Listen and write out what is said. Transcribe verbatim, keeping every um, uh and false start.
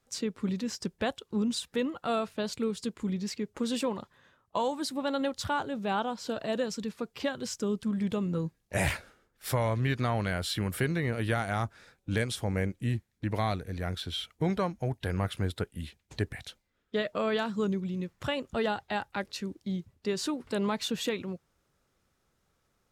til politisk debat uden spin og fastlåste politiske positioner. Og hvis du forventer neutrale værter, så er det altså det forkerte sted, du lytter med. Ja, for mit navn er Simon Fendinge, og jeg er landsformand i Liberal Alliances Ungdom og Danmarksmester i debat. Ja, og jeg hedder Nicoline Prehn, og jeg er aktiv i D S U, Danmarks Socialdemokrati.